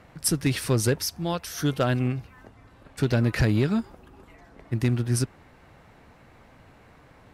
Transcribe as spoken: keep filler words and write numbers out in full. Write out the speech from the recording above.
Schütze dich vor Selbstmord für deinen, für deine Karriere, indem du diese